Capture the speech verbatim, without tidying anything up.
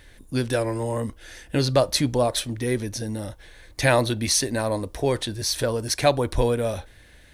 lived out on Orem, and it was about two blocks from David's, and uh, Towns would be sitting out on the porch of this fella, this cowboy poet, uh,